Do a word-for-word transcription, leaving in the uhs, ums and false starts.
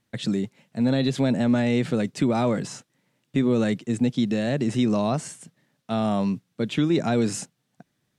actually. And then I just went M I A for like two hours. People were like, is Nikki dead? Is he lost? Um, but truly, I was